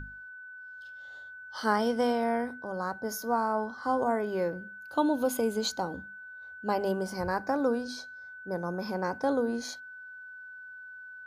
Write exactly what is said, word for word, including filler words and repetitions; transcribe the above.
Hi there! Olá pessoal! How are you? Como vocês estão? My name is Renata Luz. Meu nome é Renata Luz.